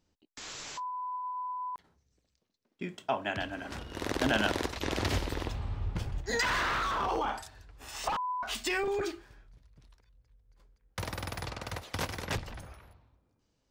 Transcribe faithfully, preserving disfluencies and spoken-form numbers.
Dude, oh, no, no, no, no, no, no, no, no. No! Fuck, dude!